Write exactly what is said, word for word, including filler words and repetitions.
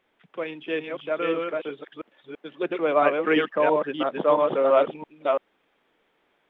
playing James Shadow. There's, there's literally like three courses in that song, so that's, that's